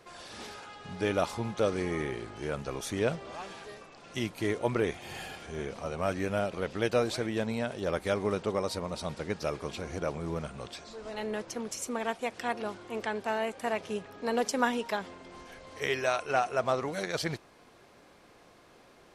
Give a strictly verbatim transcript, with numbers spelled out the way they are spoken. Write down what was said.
de la Junta de, de Andalucía y que, hombre, eh, además llena, repleta de sevillanía y a la que algo le toca a la Semana Santa. ¿Qué tal, consejera? Muy buenas noches. Muy buenas noches, muchísimas gracias, Carlos. Encantada de estar aquí. Una noche mágica. Eh, la, la, la madrugada que hacen